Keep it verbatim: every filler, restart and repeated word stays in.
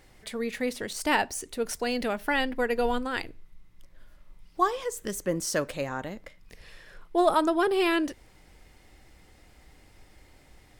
to retrace her steps to explain to a friend where to go online. Why has this been so chaotic? Well, on the one hand,